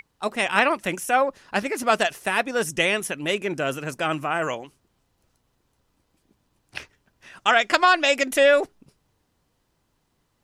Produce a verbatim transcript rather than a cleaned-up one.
Okay, I don't think so. I think it's about that fabulous dance that Megan does that has gone viral. All right, come on, Megan, too.